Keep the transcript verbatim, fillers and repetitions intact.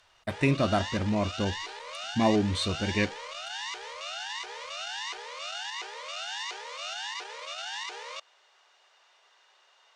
attento a dar per morto Mahomes, perché